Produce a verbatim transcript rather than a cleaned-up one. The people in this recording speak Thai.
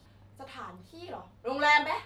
สถานที่เหรอโรงแรมไหม